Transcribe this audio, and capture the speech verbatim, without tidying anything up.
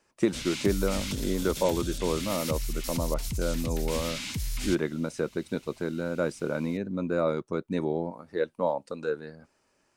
tilskuer til i løpet av alle disse årene er at det kan ha vært noe uregelmessigheter knyttet til reiseregninger, men det er jo på et nivå helt noe annet enn det vi